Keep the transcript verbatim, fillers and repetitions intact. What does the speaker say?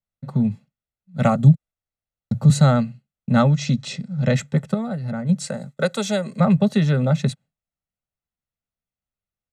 takú radu, ako sa naučiť rešpektovať hranice, pretože mám pocit, že v našej